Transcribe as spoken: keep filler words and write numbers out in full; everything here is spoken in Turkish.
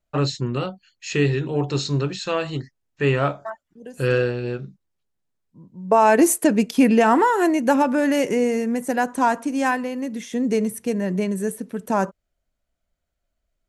arasında şehrin ortasında bir sahil veya Burası e, bariz tabii kirli ama hani daha böyle e, mesela tatil yerlerini düşün. Deniz kenarı, denize sıfır tatil.